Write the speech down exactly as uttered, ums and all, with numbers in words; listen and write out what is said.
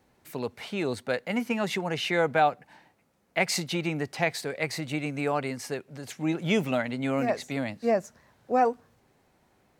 full appeals, but anything else you want to share about exegeting the text or exegeting the audience that, that's real, you've learned in your own yes, experience? Yes. Well,